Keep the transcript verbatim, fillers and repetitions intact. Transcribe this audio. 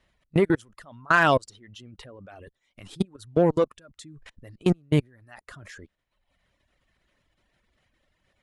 Niggers would come miles to hear Jim tell about it, and he was more looked up to than any nigger in that country.